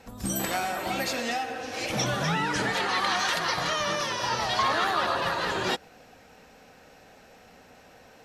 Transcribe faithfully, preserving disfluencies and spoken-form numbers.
자, 컬렉션이야?